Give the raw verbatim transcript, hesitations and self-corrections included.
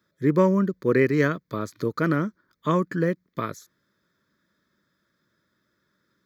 Rebound ᱯᱚᱨᱮ ᱨᱮᱭᱟᱜ ᱯᱟᱥ ᱫᱚ ᱠᱟᱱᱟ ᱟᱣᱩᱴᱞᱮᱴ ᱯᱟᱥ ᱾